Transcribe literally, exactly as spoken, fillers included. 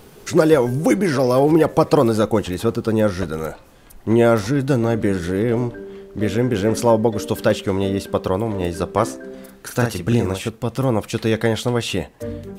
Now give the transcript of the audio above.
Налево выбежал, а у меня патроны закончились. Вот это неожиданно. Неожиданно бежим. Бежим, бежим. Слава богу, что в тачке у меня есть патроны, у меня есть запас. Кстати, блин, насчет патронов, что-то я, конечно, вообще